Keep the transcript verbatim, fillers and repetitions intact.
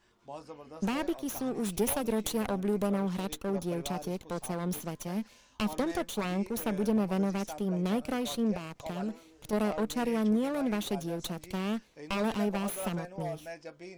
Bábiky sú už desaťročia obľúbenou hračkou dievčatiek po celom svete a v tomto článku sa budeme venovať tým najkrajším bábkam, ktoré očaria nielen vaše dievčatká, ale aj vás samotných.